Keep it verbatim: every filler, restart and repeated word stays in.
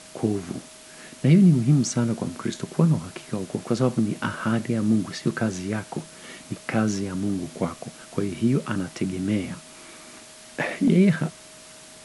wokovu. Na hiyo ni muhimu sana kwa Mkristo kuwa na uhakika wa wokovu, kwa sababu ni ahadi ya Mungu, sio kazi yako, ni kazi ya Mungu kwako. Kwa hiyo hiyo anategemea. Yeye